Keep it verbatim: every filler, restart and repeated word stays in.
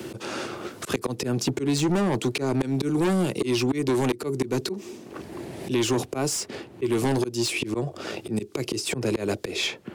fréquenter un petit peu les humains, en tout cas même de loin, et jouer devant les coques des bateaux. Les jours passent, et le vendredi suivant, il n'est pas question d'aller à la pêche.